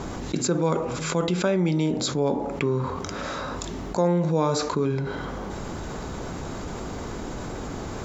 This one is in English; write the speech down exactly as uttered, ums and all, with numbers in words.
It's about forty-five minutes walk to Kong Hwa School.